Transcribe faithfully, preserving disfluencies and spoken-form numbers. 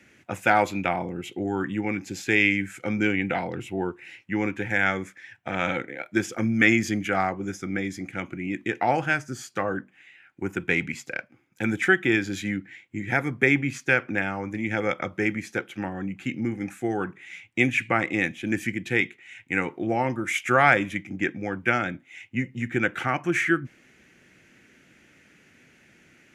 a thousand dollars, or you wanted to save a million dollars, or you wanted to have uh, this amazing job with this amazing company. It, it all has to start with a baby step. And the trick is, is you you have a baby step now, and then you have a, a baby step tomorrow, and you keep moving forward inch by inch. And if you could take, you know, longer strides, you can get more done. You you can accomplish your